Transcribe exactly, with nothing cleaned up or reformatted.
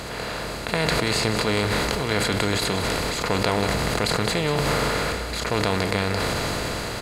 And we simply, all we have to do is to scroll down, press continue, scroll down again,